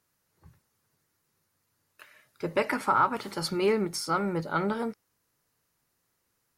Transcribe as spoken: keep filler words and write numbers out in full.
Der Bäcker verarbeitet das Mehl mit zusammen mit anderen